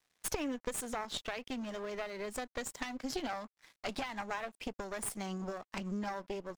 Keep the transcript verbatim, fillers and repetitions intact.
saying that this is all striking me the way that it is at this time, because, you know, again, a lot of people listening will, I know, be able